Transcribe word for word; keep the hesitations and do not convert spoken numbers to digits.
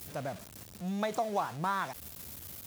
แต่แบบไม่ต้องหวานมาก